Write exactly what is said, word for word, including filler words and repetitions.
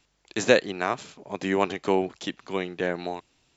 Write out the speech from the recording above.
Is that enough, or do you want to go keep going there more?